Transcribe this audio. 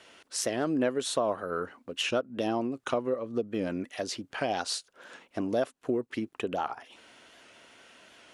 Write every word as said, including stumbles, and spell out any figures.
Sam never saw her, but shut down the cover of the bin as he passed and left poor Peep to die.